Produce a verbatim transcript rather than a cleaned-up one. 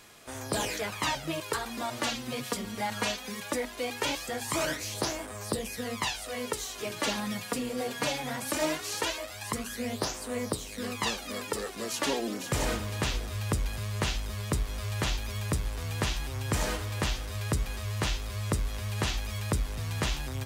Got to have me, I'm on a mission. That record dripping, it's a switch, switch, switch, switch. You're gonna feel it when I switch, switch, switch, switch, switch. Let's go.